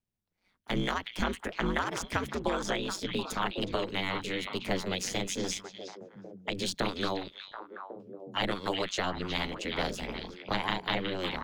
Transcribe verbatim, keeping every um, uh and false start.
I'm not comfortable. I'm not as comfortable as I used to be talking about managers because my senses, I just don't know. I don't know what job a manager does anymore. I, I, I really don't.